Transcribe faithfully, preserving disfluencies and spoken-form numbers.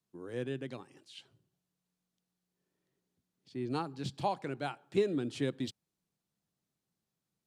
read at a glance. See, he's not just talking about penmanship. He's